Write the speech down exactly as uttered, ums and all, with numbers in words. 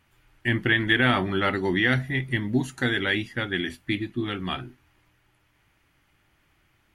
Emprenderá un largo viaje en busca de la hija del espíritu del mal.